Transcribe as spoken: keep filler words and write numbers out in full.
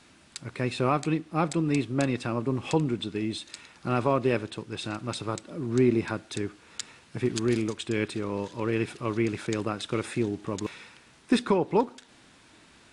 Okay, so I've done it, I've done these many a time. I've done hundreds of these, and I've hardly ever took this out unless I've had, really had to, if it really looks dirty or, or, really, or really feel that it's got a fuel problem. This core plug